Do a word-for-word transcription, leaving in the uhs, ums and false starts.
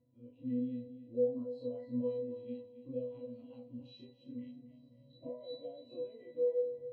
the Canadian Walmart so I can buy these again without having them have them shipped to me. Alright guys, so there you go.